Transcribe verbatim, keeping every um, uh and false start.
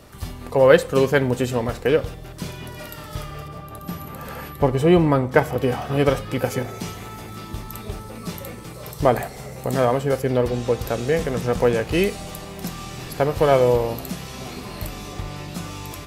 Como veis, producen muchísimo más que yo. Porque soy un mancazo, tío. No hay otra explicación. Vale, pues nada, vamos a ir haciendo algún bot también que nos apoye aquí. Está mejorado...